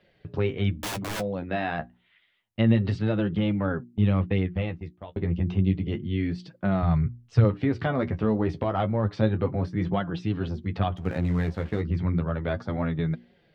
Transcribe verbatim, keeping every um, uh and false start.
play a big role in that. And then just another game where, you know, if they advance, he's probably going to continue to get used. Um, so it feels kind of like a throwaway spot. I'm more excited about most of these wide receivers, as we talked about anyway. So I feel like he's one of the running backs I want to get in there.